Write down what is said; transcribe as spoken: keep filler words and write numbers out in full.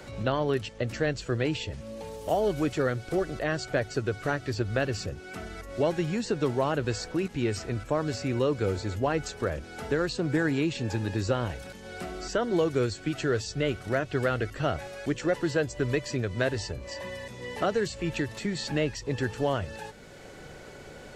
knowledge, and transformation, all of which are important aspects of the practice of medicine. While the use of the rod of Asclepius in pharmacy logos is widespread, there are some variations in the design. Some logos feature a snake wrapped around a cup, which represents the mixing of medicines. Others feature two snakes intertwined.